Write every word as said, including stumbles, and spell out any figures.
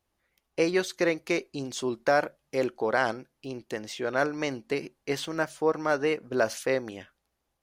Ellos creen que insultar el Corán intencionalmente es una forma de blasfemia.